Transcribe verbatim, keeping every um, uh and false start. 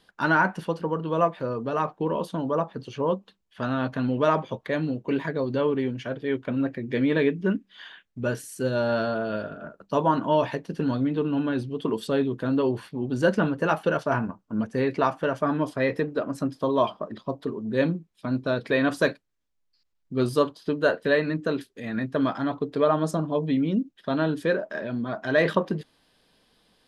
انا قعدت فتره برضو بلعب بلعب كوره اصلا وبلعب حداشرات، فانا كان بلعب حكام وكل حاجه ودوري ومش عارف ايه والكلام ده، كانت جميله جدا. بس آه، طبعا اه حته المهاجمين دول ان هم يظبطوا الاوفسايد والكلام ده، وف- وبالذات لما تلعب فرقه فاهمه، لما ت- تلعب فرقه فاهمه فهي تبدا مثلا تطلع خ- الخط لقدام، فانت تلاقي نفسك بالظبط تبدا تلاقي ان انت الف... يعني انت ما... انا كنت بلعب مثلا هاف يمين، فانا الفرق اما الاقي خط